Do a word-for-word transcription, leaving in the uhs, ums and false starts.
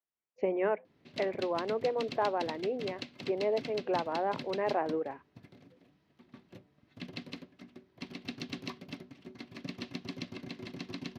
Señor, el ruano que montaba la niña tiene desenclavada una herradura.